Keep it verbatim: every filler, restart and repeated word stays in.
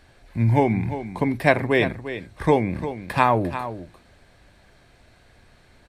Nghwm, Cwm Cerwyn, Rhwng, Cawg.